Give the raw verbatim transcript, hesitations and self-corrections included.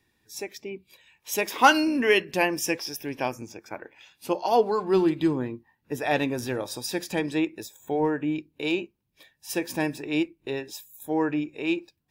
sixty. six hundred times six is three thousand six hundred. So all we're really doing is adding a zero. So six times eight is forty-eight. six times eight is forty-eight.